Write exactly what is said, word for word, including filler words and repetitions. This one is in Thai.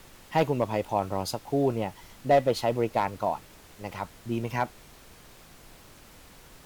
ให้คุณประภัยพรรอสักครู่เนี่ยได้ไปใช้บริการก่อนนะครับดีไหมครับ